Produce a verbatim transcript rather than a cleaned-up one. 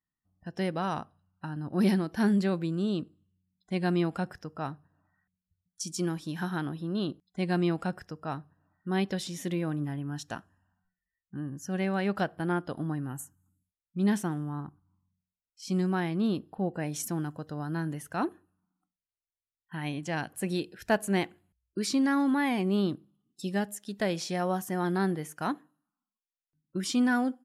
例えば、あの、親の誕生日に手紙を書くとか、父の日、母の日に手紙を書くとか、毎年するようになりました。うん、それは良かったなと思います。皆さんは死ぬ前に後悔しそうなことは何ですか？はい、じゃあ次、二つ目。失う前に気がつきたい幸せは何ですか？失う